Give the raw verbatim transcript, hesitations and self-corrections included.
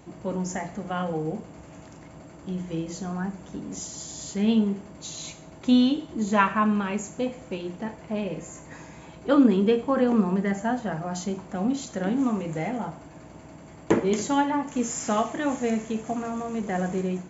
por um certo valor. E vejam aqui, gente, que jarra mais perfeita é essa? Eu nem decorei o nome dessa jarra, eu achei tão estranho o nome dela. Deixa eu olhar aqui só para eu ver aqui como é o nome dela direito.